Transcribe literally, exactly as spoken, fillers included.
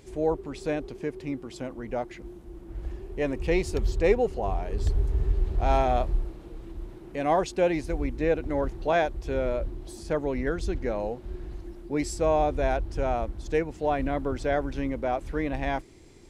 four percent to fifteen percent reduction. In the case of stable flies, uh, in our studies that we did at North Platte uh, several years ago, we saw that uh, stable fly numbers averaging about three and a half